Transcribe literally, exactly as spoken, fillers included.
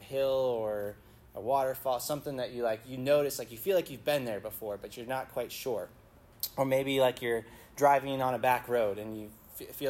hill or a waterfall, something that you like, you notice, like you feel like you've been there before, but you're not quite sure. Or maybe like you're driving on a back road and you f- feel